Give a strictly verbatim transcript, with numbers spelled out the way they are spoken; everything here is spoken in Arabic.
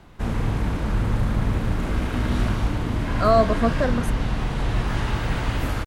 اه بفكر بس.